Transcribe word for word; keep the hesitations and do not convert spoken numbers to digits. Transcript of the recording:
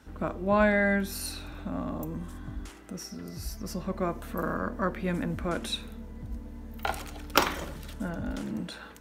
Got wires. Um, this is this will hook up for R P M input. And